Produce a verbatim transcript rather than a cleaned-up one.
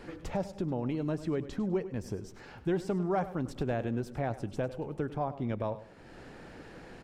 testimony unless you had two witnesses. There's some reference to that in this passage. That's what they're talking about.